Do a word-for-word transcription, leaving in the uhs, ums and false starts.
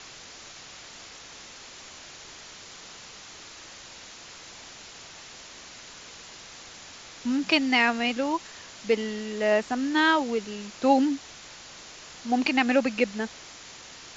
ممكن نعمله بالسمنة والثوم، ممكن نعمله بالجبنة.